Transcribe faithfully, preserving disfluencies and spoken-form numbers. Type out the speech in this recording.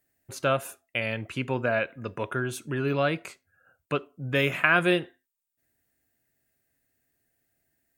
stuff and people that the bookers really like, but they haven't